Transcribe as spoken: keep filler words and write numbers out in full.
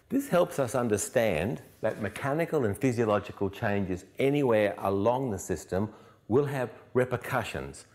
This helps us understand that mechanical and physiological changes anywhere along the system will have repercussions